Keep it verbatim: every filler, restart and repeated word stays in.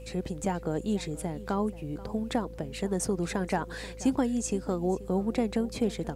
食品价格一直在高于通胀本身的速度上涨。尽管疫情和俄俄乌战争确实导